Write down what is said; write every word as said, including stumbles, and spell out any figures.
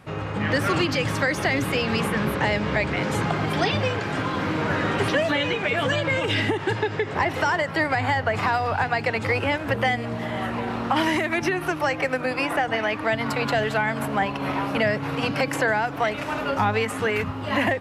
This will be Jake's first time seeing me since I'm pregnant. It's landing. It's landing. It's landing. Wait, hold on. I've thought it through my head, like how am I going to greet him? But then all the images of like in the movies how they like run into each other's arms and like, you know, he picks her up, like obviously